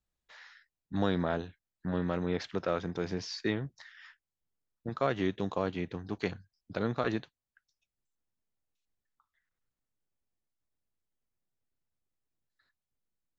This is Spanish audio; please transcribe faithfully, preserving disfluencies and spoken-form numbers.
Muy mal, muy mal, muy explotados. Entonces, sí, un caballito, un caballito. ¿Tú qué? Dame un caballito.